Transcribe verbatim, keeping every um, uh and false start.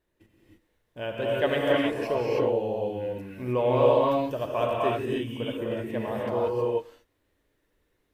Eh, praticamente c'ho l'oro dalla parte di quella che mi ha chiamato